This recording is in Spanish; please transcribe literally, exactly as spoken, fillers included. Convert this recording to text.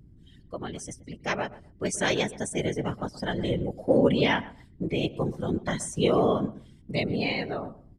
Como les explicaba, pues hay hasta seres de bajo astral de lujuria, de confrontación, de miedo.